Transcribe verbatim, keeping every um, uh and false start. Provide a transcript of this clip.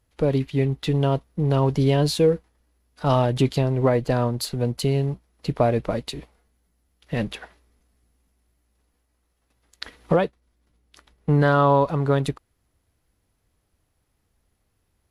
but if you do not know the answer, uh, you can write down seventeen divided by two. Enter. All right, now I'm going to